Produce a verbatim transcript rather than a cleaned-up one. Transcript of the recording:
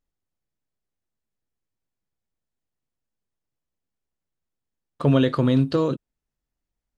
Como le comento,